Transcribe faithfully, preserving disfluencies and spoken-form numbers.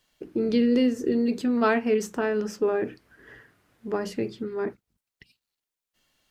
İngiliz ünlü kim var? Harry Styles var. Başka kim var?